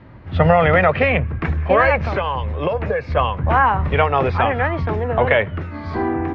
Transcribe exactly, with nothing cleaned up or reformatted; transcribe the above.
Somewhere Only We Know. Keen. Great song. Love this song. Wow. You don't know this song? I don't know this song. Never heard it. Okay.